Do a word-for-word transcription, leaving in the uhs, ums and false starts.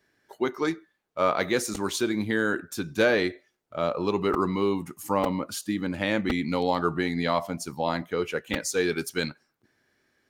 quickly. Uh, I guess as we're sitting here today, uh, a little bit removed from Stephen Hamby no longer being the offensive line coach, I can't say that it's been